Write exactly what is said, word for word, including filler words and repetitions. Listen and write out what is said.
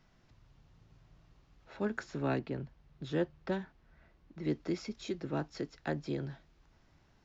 фольксваген джетта две тысячи двадцать один